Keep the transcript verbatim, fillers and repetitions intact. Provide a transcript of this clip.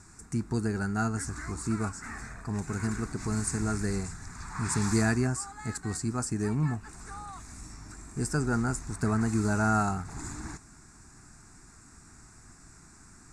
tipos de granadas explosivas, como por ejemplo que pueden ser las de incendiarias, explosivas y de humo. Estas granadas pues te van a ayudar a